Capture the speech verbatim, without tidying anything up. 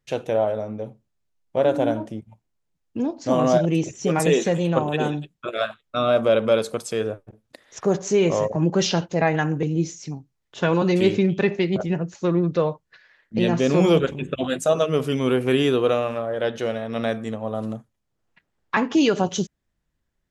Shutter Island. Ora No, Tarantino. non No, sono no, è sicurissima che sia Scorsese, di Nolan. Scorsese. Eh, No, è vero, è vero, è Scorsese. Scorsese, Oh, comunque Shutter Island, bellissimo. Cioè, uno dei miei sì. film preferiti in assoluto. Mi In è venuto perché assoluto. stavo pensando al mio film preferito, però non hai ragione, non è di Nolan. Anche io faccio